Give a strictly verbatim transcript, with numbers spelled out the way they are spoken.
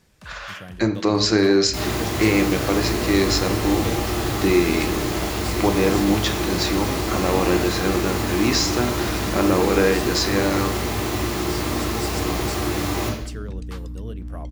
Entonces, eh, me parece que es algo de poner mucha atención a la hora de hacer una entrevista, a la hora de ya sea